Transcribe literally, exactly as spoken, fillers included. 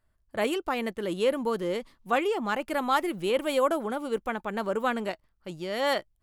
ரயில் பயணத்துல ஏறும்போது வழிய மறைக்கிற மாதிரி வேர்வையோட உணவு விற்பனை பண்ண வருவானுங்க, அய்ய.